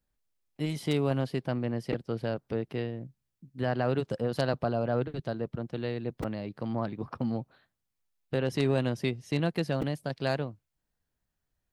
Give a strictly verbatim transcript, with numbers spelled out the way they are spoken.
Y sí, bueno, sí, también es cierto, o sea, puede que ya la bruta, o sea, la palabra brutal de pronto le, le pone ahí como algo como, pero sí, bueno, sí, sino que sea honesta, claro.